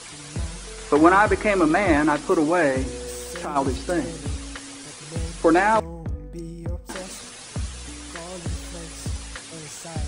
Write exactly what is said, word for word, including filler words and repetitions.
But when I became a man, I put away childish things. For now,